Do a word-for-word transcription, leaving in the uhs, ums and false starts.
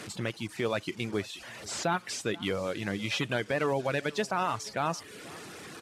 is to make you feel like your English sucks, that you're, you know, you should know better or whatever, just ask. Ask